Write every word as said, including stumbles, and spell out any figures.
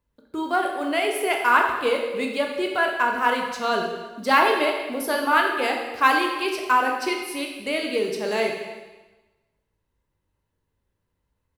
अक्टूबर उन्नैस सए आठ के विज्ञप्ति पर आधारित छल जाहिमे मुसलमानकेँ खाली किछु आरक्षित सीट देल गेल छलैक।